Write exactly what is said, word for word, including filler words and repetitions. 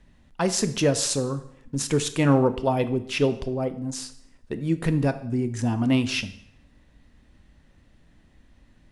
"I suggest, sir," Mister Skinner replied with chill politeness, "that you conduct the examination."